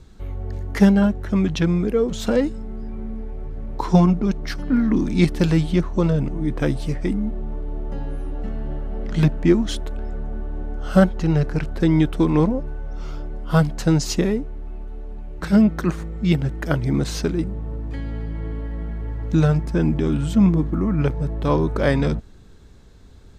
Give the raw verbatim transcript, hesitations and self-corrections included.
ገና ከመጀመሪያው ሳይ ከወንዶች ሁሉ የተለየ ሆነ ነው የታየኸኝ። ልቤ ውስጥ አንድ ነገር ተኝቶ ኖሮ አንተን ሲያይ ከእንቅልፉ የነቃን ይመስለኝ። ላንተ እንደው ዝም ብሎ ለመታወቅ አይነት